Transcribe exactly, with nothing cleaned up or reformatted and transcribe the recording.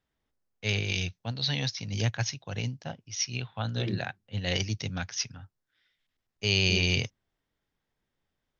Eh, ¿cuántos años tiene? Ya casi cuarenta y sigue jugando en Sí, la, en la élite máxima. sí. Eh,